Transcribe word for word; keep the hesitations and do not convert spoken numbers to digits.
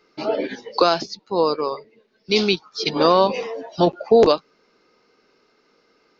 rwa siporo n imikino mu kubaka